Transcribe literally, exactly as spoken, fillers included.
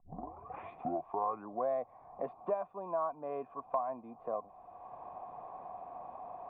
Too far your way. It's definitely not made for fine detailed